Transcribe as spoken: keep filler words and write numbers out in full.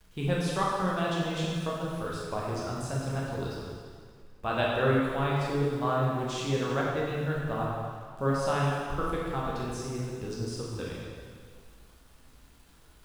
He had struck her imagination from the first by his unsentimentalism, by that very quietude of mind which she had erected in her thought for a sign of perfect competency in the business of living.